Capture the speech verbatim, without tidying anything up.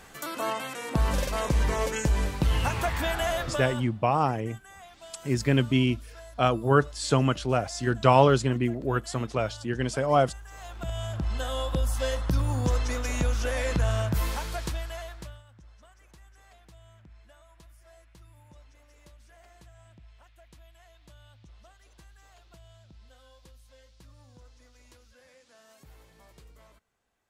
that you buy is going to be uh, worth so much less. Your dollar is going to be worth so much less. You're going to say, oh, I have.